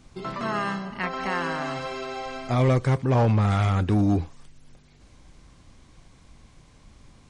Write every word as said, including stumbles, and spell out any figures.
ทางอากาศเอาละครับเรามาดู